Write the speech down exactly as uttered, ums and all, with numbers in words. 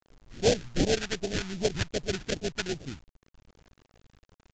নিজের ঘরটা পরিষ্কার করতে বলছি।